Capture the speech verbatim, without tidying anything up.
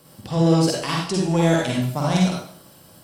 polos, activewear, and fine